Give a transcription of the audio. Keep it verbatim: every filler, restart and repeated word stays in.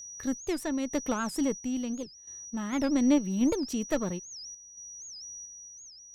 കൃത്യസമയത്ത് ക്ലാസ്സിലെത്തിയില്ലെങ്കിൽ മാഡം എന്നെ വീണ്ടും ചീത്ത പറയും.